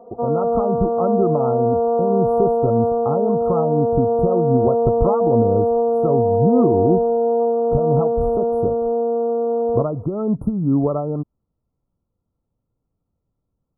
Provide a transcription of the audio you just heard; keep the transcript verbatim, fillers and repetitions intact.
I'm not trying to undermine any systems. I am trying to tell you what the problem is so you can help fix it. But I guarantee you what I am